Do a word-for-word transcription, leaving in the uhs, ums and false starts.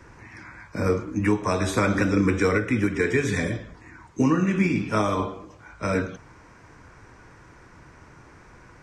जो पाकिस्तान के अंदर मेजॉरिटी जो जजेस हैं उन्होंने भी आ, आ,